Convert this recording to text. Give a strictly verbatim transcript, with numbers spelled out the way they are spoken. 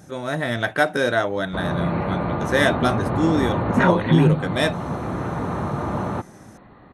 como es en la cátedra o en, la, en lo que sea, el plan de estudio, lo que sea, o en el libro que meto.